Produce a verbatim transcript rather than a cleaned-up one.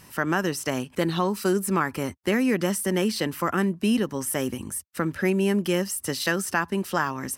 for Mother's Day, then Whole Foods Market. They're your destination for unbeatable savings, from premium gifts to show-stopping flowers.